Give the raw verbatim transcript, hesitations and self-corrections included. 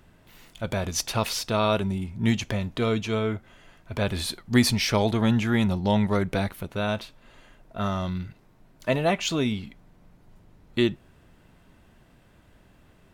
about his tough start in the New Japan Dojo, about his recent shoulder injury and the long road back for that. Um, and it actually, it